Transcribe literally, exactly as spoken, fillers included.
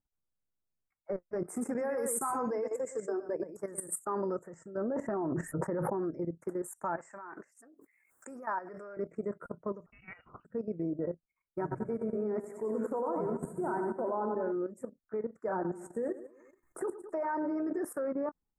Evet, çünkü bir ara İstanbul'da ev taşıdığımda, ilk kez İstanbul'a taşındığımda şey olmuştu. Telefon pili siparişi vermiştim. Bir geldi böyle pili kapalı gibiydi. Ya pili niye açık olursa var ya nasıl yani falan diyorum. Böyle çok garip gelmişti. Çok beğendiğimi de söyleyemem.